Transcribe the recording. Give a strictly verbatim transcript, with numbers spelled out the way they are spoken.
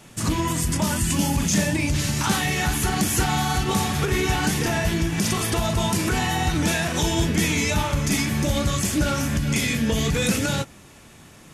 Skúsma zlúčený a ja som samo priateľ, što s tobom vreme ubija, ty ponosna i moderna.